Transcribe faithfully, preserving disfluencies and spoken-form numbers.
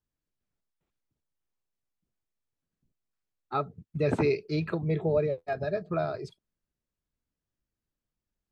अब जैसे एक मेरे को और याद आ रहा है थोड़ा।